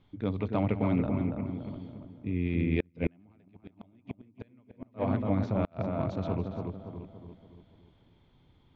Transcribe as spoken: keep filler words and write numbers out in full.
que nosotros estamos recomendando. Y tenemos al equipo interno que va a trabajar con esa, con esa solución.